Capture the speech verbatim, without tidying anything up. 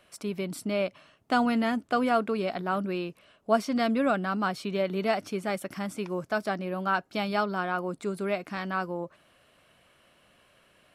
Stevens နဲ့တန်ဝန်ထမ်းသုံးယောက်တို့ရဲ့အလောင်းတွေဝါရှင်တန်မြို့တော်နားမှာရှိတဲ့လေတပ်အခြေစိုက်စခန်းစီကိုတောက်ကြနေတော့ကပြန်ရောက်လာတာကိုကြိုဆိုတဲ့အခမ်းအနားကို